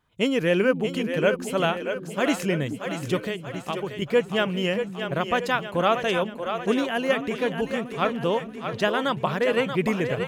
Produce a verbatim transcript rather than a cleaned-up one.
ᱤᱧ railway booking clerk ᱥᱟᱞᱟᱜ ᱟᱹᱲᱤᱥ ᱞᱤᱱᱟᱹᱧ ᱡᱚᱠᱷᱮᱡ ᱟᱵᱚ ᱴᱤᱠᱤᱴ ᱧᱟᱢ ᱱᱤᱭᱮ ᱨᱟᱯᱟᱪᱟᱜ ᱠᱚᱨᱟᱣ ᱛᱟᱭᱚᱢ ᱩᱱᱤ ᱟᱞᱮᱭᱟᱜ ᱴᱤᱠᱤᱴ ᱵᱩᱠᱤᱝ ᱯᱷᱚᱨᱢ ᱫᱚ ᱡᱟᱞᱟᱱᱟ ᱵᱟᱦᱨᱮ ᱨᱮᱭ ᱜᱤᱰᱤ ᱞᱮᱫᱟ ᱾